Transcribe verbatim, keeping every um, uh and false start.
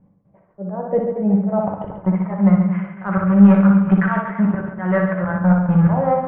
Odată ce intrăm în externe a României, am ridicat simplu de alertă la nouă din nouă.